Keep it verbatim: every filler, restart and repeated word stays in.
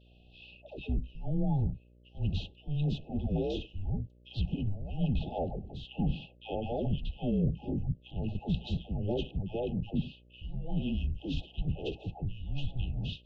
think no one can experience good last year has been really tough. So um, I would tell you, you know, for those listening and watching, rather just really, just think about different use cases.